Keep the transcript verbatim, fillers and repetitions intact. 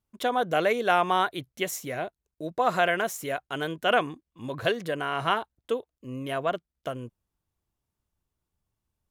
पञ्चमदलैलामा इत्यस्य उपहरणस्य अनन्तरं मुघल्जनाः तु न्यवर्तन्त।